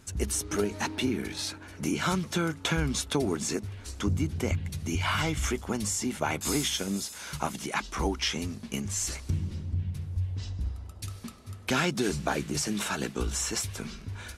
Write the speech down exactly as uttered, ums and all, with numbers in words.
its prey appears, the hunter turns towards it to detect the high-frequency vibrations of the approaching insect. Guided by this infallible system,